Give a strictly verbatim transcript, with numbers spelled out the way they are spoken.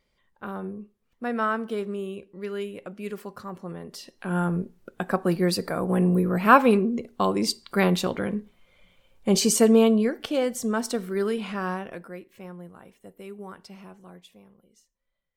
Um, my mom gave me really a beautiful compliment um, a couple of years ago when we were having all these grandchildren. And she said, man, your kids must have really had a great family life, that they want to have large families.